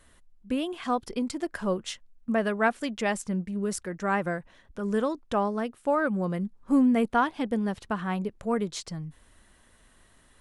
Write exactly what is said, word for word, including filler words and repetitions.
Being helped into the coach by the roughly dressed and bewhiskered driver, the little doll-like foreign woman whom they thought had been left behind at Portageton.